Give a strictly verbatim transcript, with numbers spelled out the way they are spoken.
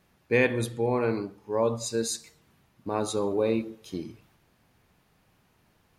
Baird was born in Grodzisk Mazowiecki.